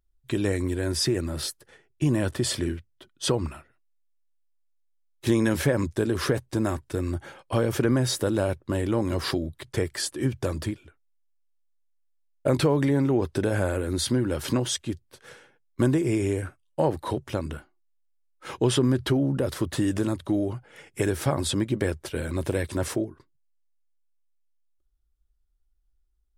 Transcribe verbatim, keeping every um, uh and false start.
mycket längre än senast innan jag till slut somnar. Kring den femte eller sjätte natten har jag för det mesta lärt mig långa sjok text utantill. Antagligen låter det här en smula fnoskigt, men det är avkopplande. Och som metod att få tiden att gå är det fan så mycket bättre än att räkna får.